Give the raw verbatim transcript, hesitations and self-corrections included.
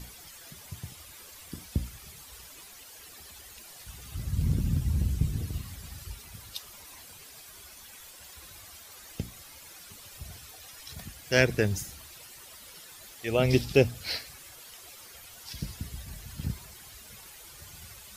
Tertemiz. Yılan gitti.